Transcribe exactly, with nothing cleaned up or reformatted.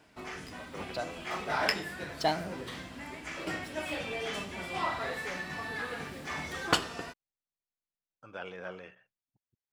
짠. 짠. Dale, dale.